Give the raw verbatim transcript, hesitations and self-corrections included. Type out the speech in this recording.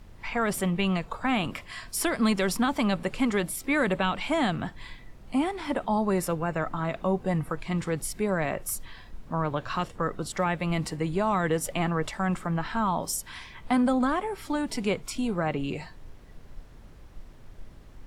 Harrison being a crank, certainly there's nothing of the kindred spirit about him. Anne had always a weather eye open for kindred spirits. Marilla Cuthbert was driving into the yard as Anne returned from the house, and the latter flew to get tea ready.